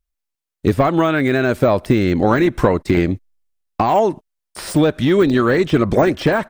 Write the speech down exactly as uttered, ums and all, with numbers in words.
If I'm running an N F L team or any pro team, I'll slip you and your agent a blank check.